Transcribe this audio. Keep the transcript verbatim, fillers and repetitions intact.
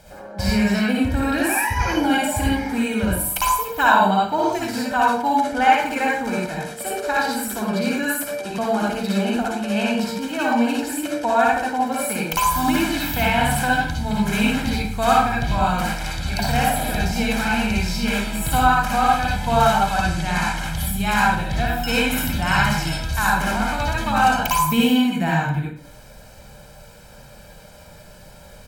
Dia de leituras em noites tranquilas. Que tal uma conta digital completa e gratuita, sem caixas escondidas e com um atendimento ao cliente que realmente se importa com você. Momento de festa, momento de Coca-Cola. Refresque seu dia com a energia que só a Coca-Cola pode dar. Se abra para felicidade. Abra uma Coca-Cola. B M W.